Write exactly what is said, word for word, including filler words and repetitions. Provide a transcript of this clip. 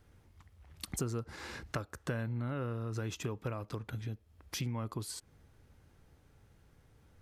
C Z, tak ten zajišťuje operátor, takže přímo jako